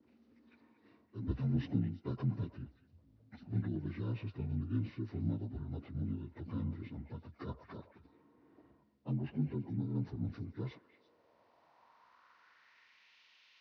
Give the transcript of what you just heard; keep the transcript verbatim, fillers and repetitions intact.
Empezamos con Paca Matati, un dúo de jazz estadounidense formado por el matrimonio de Todd Andrews y Patty Cathcart. Ambos cuentan con una gran formación clásica.